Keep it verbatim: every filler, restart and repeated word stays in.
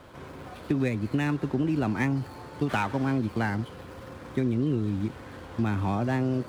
Tôi về Việt Nam tôi cũng đi làm ăn, tôi tạo công ăn việc làm cho những người mà họ đang